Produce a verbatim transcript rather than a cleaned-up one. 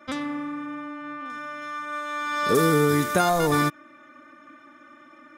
Ơi tao